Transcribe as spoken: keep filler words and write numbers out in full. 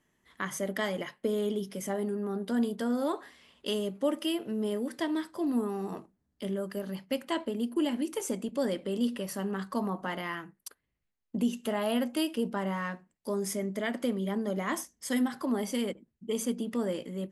acerca de las pelis, que saben un montón y todo, eh, porque me gusta más como en lo que respecta a películas, ¿viste ese tipo de pelis que son más como para distraerte que para concentrarte mirándolas? Soy más como de ese, de ese tipo de, de